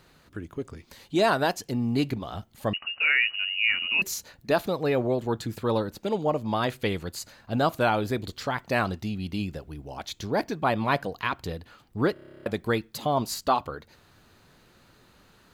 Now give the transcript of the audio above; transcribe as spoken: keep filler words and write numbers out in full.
pretty quickly. Yeah, that's Enigma from... It's definitely a World War Two thriller. It's been one of my favorites, enough that I was able to track down a D V D that we watched. Directed by Michael Apted, written by the great Tom Stoppard.